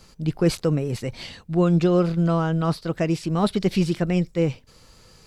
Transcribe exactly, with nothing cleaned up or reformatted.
di questo mese. Buongiorno al nostro carissimo ospite, fisicamente